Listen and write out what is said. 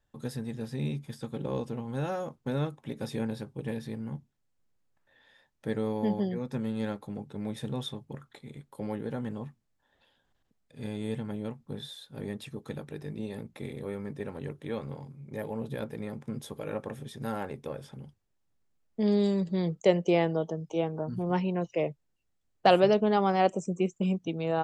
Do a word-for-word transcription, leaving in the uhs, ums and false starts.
¿Por qué sentirte así? Que esto, que lo otro. Me da, me da explicaciones, se podría decir, ¿no? Pero Ujú. yo también era como que muy celoso porque como yo era menor, eh, yo era mayor, pues habían chicos que la pretendían, que obviamente era mayor que yo, ¿no? Y algunos ya tenían pues, su carrera profesional y todo eso, ¿no? Ujú, te entiendo, te entiendo. Me Ujú. imagino que tal vez de alguna manera te sentiste intimidado.